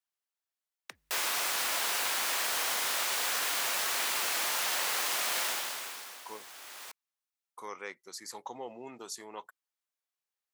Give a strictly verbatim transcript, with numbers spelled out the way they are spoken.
Co- correcto, sí, son como mundos, si uno